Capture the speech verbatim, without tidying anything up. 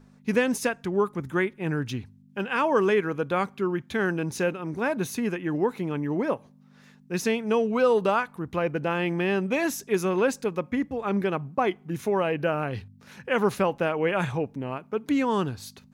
He then set to work with great energy. An hour later, the doctor returned and said, "I'm glad to see that you're working on your will." "This ain't no will, Doc," replied the dying man. "This is a list of the people I'm going to bite before I die." Ever felt that way? I hope not, but be honest.